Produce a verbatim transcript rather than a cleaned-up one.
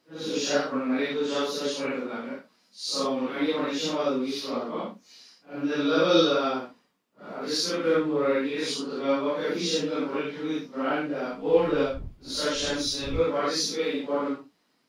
Share பண்ணுங்க. நிறைய பேர் ஜாப் சர்ச் பண்ணிட்டு இருக்காங்க. ஸோ உங்களுக்கு கண்டிப்பாக நிச்சயமாக அது யூஸ்ஃபுல்லாக இருக்கும். அந்த லெவல் டிஸ்கிரிப்டிவ் ஒரு டீடைல்ஸ் கொடுத்துருக்காங்க. Work efficient and productive with brand board instructions. Every participate important